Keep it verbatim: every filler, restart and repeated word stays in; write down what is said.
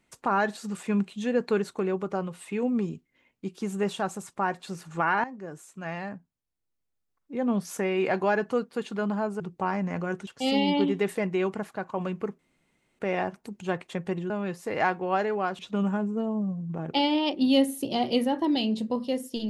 partes do filme que o diretor escolheu botar no filme e quis deixar essas partes vagas, né? E eu não sei. Agora eu tô, tô te dando razão do pai, né? Agora eu tô tipo assim, o guri É, defendeu pra ficar com a mãe por perto, já que tinha perdido. Não, eu sei. Agora eu acho te dando razão, Bárbara. é, e assim, é, exatamente, porque assim,